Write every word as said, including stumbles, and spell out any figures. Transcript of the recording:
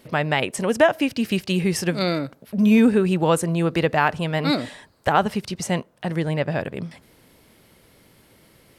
my mates, and it was about fifty-fifty who sort of mm. knew who he was and knew a bit about him, and mm. the other fifty percent had really never heard of him.